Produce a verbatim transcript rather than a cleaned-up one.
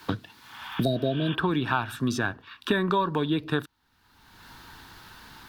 و با من طوری حرف میزد که انگار با یک طفل